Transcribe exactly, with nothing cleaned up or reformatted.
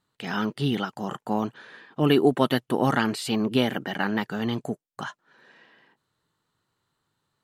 Korkeaan kiilakorkoon oli upotettu oranssin Gerberan näköinen kukka.